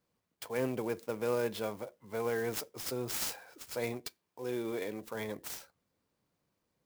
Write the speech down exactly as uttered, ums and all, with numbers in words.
twinned with the village of Villers-sous-Saint-Lô in France.